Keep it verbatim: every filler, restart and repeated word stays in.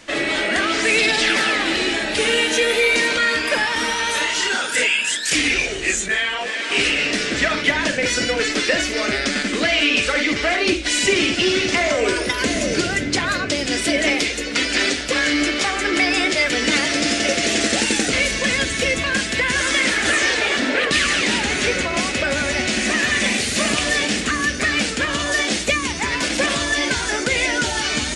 Some noise for this one. Ladies, are you ready? C E A. Good job in the city. Working for the man every night. It will keep us down. Keep on burning. Burning, rolling, all right, rolling, yeah, rolling on the river.